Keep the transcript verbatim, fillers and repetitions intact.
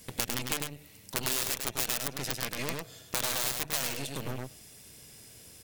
que permiten como recuperar lo que se perdió para la época de ellos, pues no.